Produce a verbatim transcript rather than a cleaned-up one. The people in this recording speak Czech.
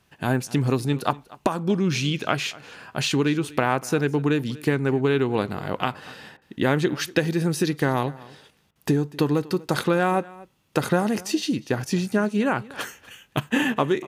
já nevím, s tím hrozným a pak budu žít, až, až odejdu z práce, nebo bude víkend, nebo bude dovolená. Jo? A já vím, že už tehdy jsem si říkal, tyjo, tohleto, takhle já, takhle já nechci žít, já chci žít nějak jinak. Aby